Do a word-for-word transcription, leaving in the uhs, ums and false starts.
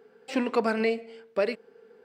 शुल्क भरणे, परीक्षा